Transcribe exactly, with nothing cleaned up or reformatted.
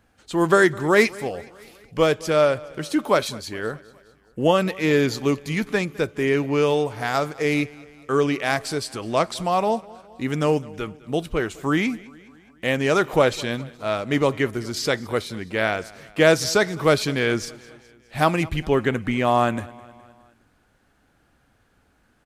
So we're very grateful. But uh, there's two questions here. One is, Luke, do you think that they will have a early access deluxe model, even though the multiplayer is free? And the other question, uh, maybe I'll give this a second question to Gaz. Gaz, the second question is, how many people are going to be on